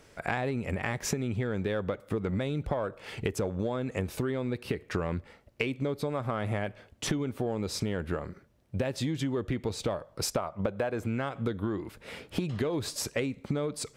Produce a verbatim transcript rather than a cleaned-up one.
adding and accenting here and there, but for the main part, it's a one and three on the kick drum, eighth notes on the hi-hat, two and four on the snare drum. That's usually where people start stop, but that is not the groove. He ghosts eighth notes